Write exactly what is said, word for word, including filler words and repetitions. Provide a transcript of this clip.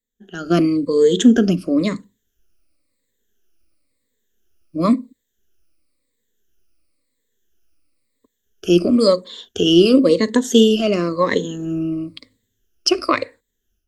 là gần với trung tâm thành phố nhỉ? Đúng không? Thế cũng được. Thế lúc ấy đặt taxi hay là gọi chắc gọi